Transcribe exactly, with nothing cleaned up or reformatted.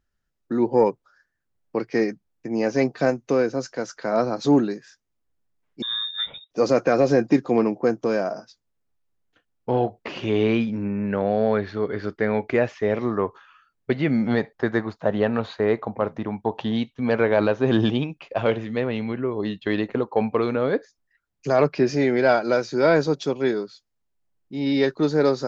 Blue Hawk, porque tenía ese encanto de esas cascadas azules. O sea, te vas a sentir como en un cuento de hadas. Ok, no, eso, eso tengo que hacerlo. Oye, me- te, te gustaría, no sé, compartir un poquito? ¿Me regalas el link? A ver si me animo y, lo, y yo diré que lo compro de una vez. Claro que sí, mira, la ciudad es Ocho Ríos y el crucero